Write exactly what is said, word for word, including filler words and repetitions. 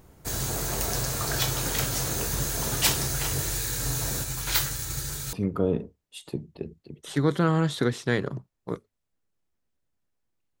展開してってってみたい仕事の話とかしないの？お